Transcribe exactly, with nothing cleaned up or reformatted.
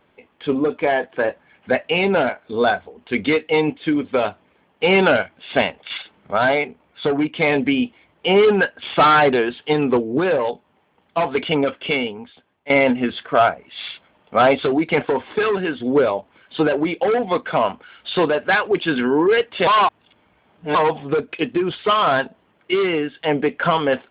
to look at the, the inner level, to get into the inner sense, right? So we can be insiders in the will of the King of Kings and his Christ, right? So we can fulfill his will so that we overcome, so that that which is written of the Kedushan is and becometh